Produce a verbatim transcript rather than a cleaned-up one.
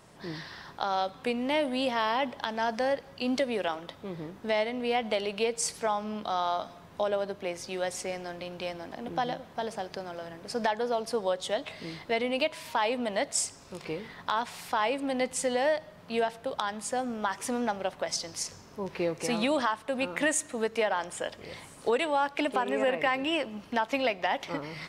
Mm. Uh, pinne we had another interview round mm-hmm. wherein we had delegates from uh, all over the place, U S A and India and mm-hmm. pala pala salathu nallavaraundu. So that was also virtual, mm. wherein you get five minutes. Okay. Our five minutes la you have to answer maximum number of questions. Okay, okay. So you have to be uh. crisp with your answer. Yes. Oru vaakil parnu irkangi, nothing like that. Uh.